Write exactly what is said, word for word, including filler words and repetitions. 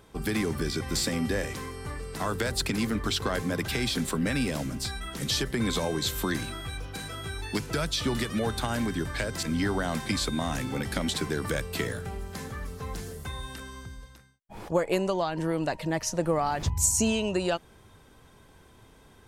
a video visit the same day. Our vets can even prescribe medication for many ailments, and shipping is always free. With Dutch, you'll get more time with your pets and year-round peace of mind when it comes to their vet care. We're in the laundry room that connects to the garage, seeing the young